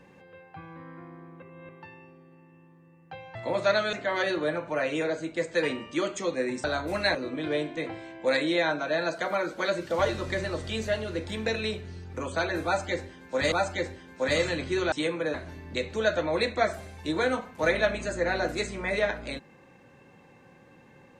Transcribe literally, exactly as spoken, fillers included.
¿Cómo están, amigos y caballos? Bueno, por ahí ahora sí que este veintiocho de diciembre, Laguna dos mil veinte, por ahí andaré en las cámaras de Espuelas y Caballos, lo que es en los quince años de Kimberly Rosales Vázquez, por ahí Vázquez, por ahí en el ejido La Siembra de Tula, Tamaulipas. Y bueno, por ahí la misa será a las diez y media en